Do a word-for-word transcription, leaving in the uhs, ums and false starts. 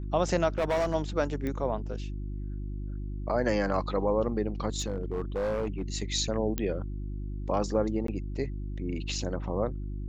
Ama senin akrabaların olması bence büyük avantaj. Aynen yani akrabalarım benim kaç senedir orada? yedi sekiz sene oldu ya. Bazıları yeni gitti. Bir iki sene falan.